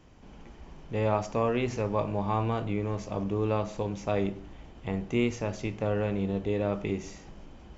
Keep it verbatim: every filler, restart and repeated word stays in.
There are stories about Mohamed Eunos Abdullah Som Said and T Sasitharan in the database.